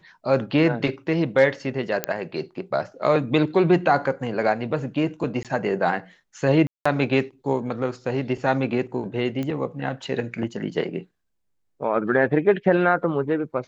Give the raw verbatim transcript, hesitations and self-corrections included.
और गेंद हाँ। दिखते ही बैट सीधे जाता है गेंद के पास, और बिल्कुल भी ताकत नहीं लगानी, बस गेंद को दिशा दे रहा है। सही दिशा में गेंद को, मतलब सही दिशा में गेंद को भेज दीजिए, वो अपने आप छह रन के लिए चली जाएगी। बहुत बढ़िया, क्रिकेट खेलना तो मुझे भी पसंद